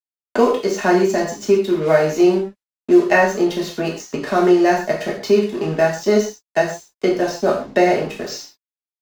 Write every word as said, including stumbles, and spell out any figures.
Gold is highly sensitive to rising U S interest rates, becoming less attractive to investors as it does not bear interest.